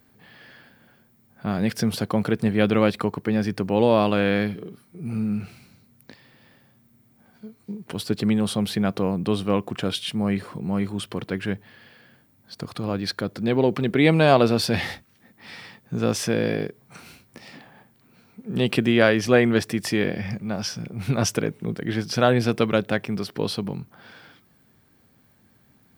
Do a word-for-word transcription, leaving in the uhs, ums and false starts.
A nechcem sa konkrétne vyjadrovať, koľko peňazí to bolo, ale hm, v podstate minul som si na to dosť veľkú časť mojich, mojich úspor, takže z tohto hľadiska to nebolo úplne príjemné, ale zase, zase niekedy aj zlé investície nás, nás stretnú, takže snažím sa to brať takýmto spôsobom.